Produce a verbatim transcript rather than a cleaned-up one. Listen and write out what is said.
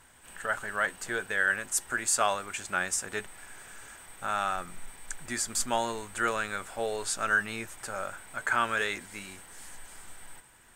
directly right to it there, and it's pretty solid, which is nice. I did um, do some small little drilling of holes underneath to accommodate the